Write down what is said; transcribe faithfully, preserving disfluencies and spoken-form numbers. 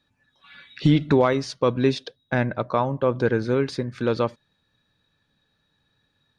He twice published an account of the results in philosophical journals.